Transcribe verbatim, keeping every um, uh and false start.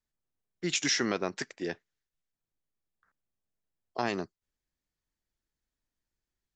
Hiç düşünmeden tık diye. Aynen.